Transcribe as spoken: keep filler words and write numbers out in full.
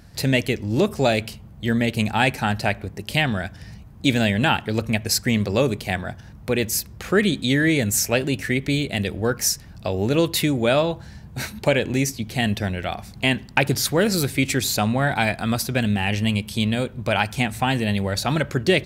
to make it look like you're making eye contact with the camera, even though you're not. You're looking at the screen below the camera. But it's pretty eerie and slightly creepy, and it works a little too well, but at least you can turn it off. And I could swear this is a feature somewhere. I, I must have been imagining a keynote, but I can't find it anywhere. So I'm gonna predict